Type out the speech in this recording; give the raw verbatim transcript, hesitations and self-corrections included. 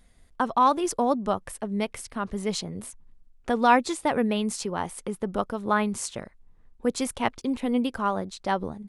Of all these old books of mixed compositions, the largest that remains to us is the Book of Leinster, which is kept in Trinity College, Dublin.